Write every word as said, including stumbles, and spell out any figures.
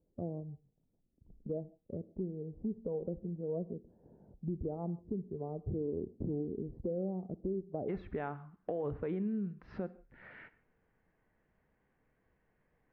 Og ja, at det sidste år, der synes jeg også, at vi bliver ramt sindssygt meget på, på skader, og det var Esbjerg året for inden, så